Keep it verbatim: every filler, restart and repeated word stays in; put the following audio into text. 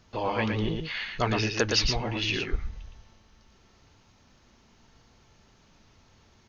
régner dans les établissements religieux.